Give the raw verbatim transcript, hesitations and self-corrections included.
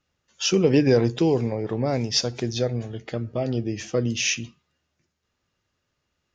Sulla via del ritorno i Romani saccheggiarono le campagne dei Falisci.